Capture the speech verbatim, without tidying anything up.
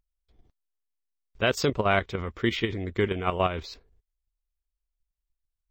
That simple act of appreciating the good in our lives